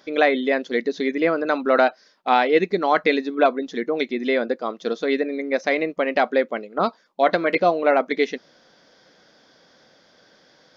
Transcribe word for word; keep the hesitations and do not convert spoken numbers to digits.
ங்களா இல்லையான்னு சொல்லிட்டு ஸோ இதுலேயே வந்து நம்மளோட எதுக்கு நாட் எலிஜிபிள் அப்படின்னு சொல்லிட்டு உங்களுக்கு இதுலேயே வந்து காமிச்சிடும். ஸோ இதை நீங்கள் சைன்இன் பண்ணிட்டு அப்ளை பண்ணிங்கன்னா ஆட்டோமேட்டிக்காக உங்களோட அப்ளிகேஷன்